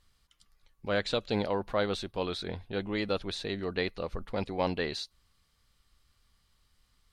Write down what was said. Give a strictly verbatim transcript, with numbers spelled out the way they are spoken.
By accepting our privacy policy, you agree that we save your data for twenty-one days.